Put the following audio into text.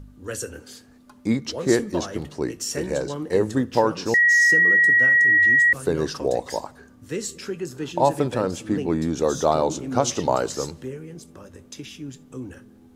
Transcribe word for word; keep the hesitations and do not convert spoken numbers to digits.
resonance. Each Once kit imbibed, is complete. It, it has every part similar to that induced by finished wall clock. This triggers visions Oftentimes people use our dials and customize them by the tissue's owner.